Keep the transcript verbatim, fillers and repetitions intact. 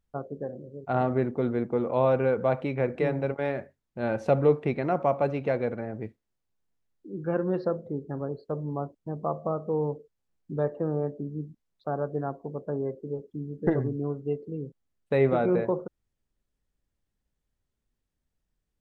साथ ही करेंगे बिल्कुल। हाँ बिल्कुल बिल्कुल। और बाकी घर के हम्म। अंदर में अ, सब लोग ठीक है ना? पापा जी क्या कर रहे हैं अभी? घर में सब ठीक है भाई, सब मस्त हैं। पापा तो बैठे हुए हैं टीवी, सारा दिन आपको पता ही है कि टीवी पे कभी न्यूज़ देख ली, सही क्योंकि बात है। उनको